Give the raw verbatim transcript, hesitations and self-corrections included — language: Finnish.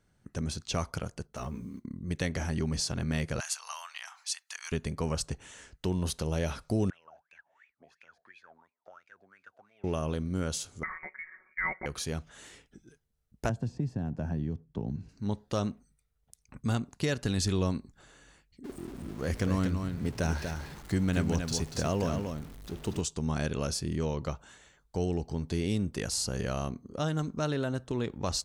tämmöiset chakrat, että on, mitenköhän jumissa ne meikäläisellä on, ja sitten yritin kovasti tunnustella ja kuunnella, että mistä olisi kyse, mutta mulla oli myös vaikeuksia päästä sisään tähän juttuun, mutta mä kiertelin silloin ehkä noin, ehkä noin mitä, mitä kymmenen vuotta, vuotta sitten aloin, aloin tutustumaan erilaisiin jooga koulukuntiin Intiassa, ja aina välillä ne tuli vastaan.